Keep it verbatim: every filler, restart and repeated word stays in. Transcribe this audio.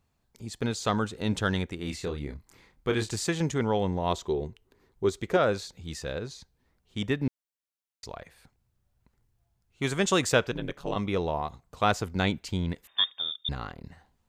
He spent his summers interning at the A C L U. But his decision to enroll in law school was because, he says, he didn't know his life. He was eventually accepted into Columbia Law, class of nineteen fifty-nine.